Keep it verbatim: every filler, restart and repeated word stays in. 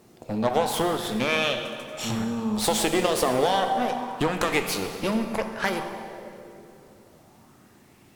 こんな感じ。そうですね。うん、そしてりなさんはよんかげつ、はい、よんかはい